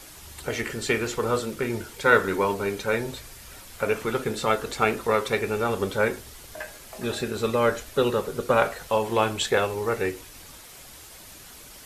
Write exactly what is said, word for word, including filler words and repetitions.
As you can see, this one hasn't been terribly well maintained, and if we look inside the tank where I've taken an element out, you'll see there's a large build-up at the back of limescale already.